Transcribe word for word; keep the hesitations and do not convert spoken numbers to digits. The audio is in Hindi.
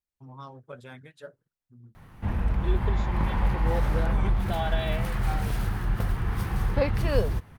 वहाँ ऊपर जाएंगे जब। बिल्कुल सुनने में तो बहुत आनंद आ रहा है। 可以吃。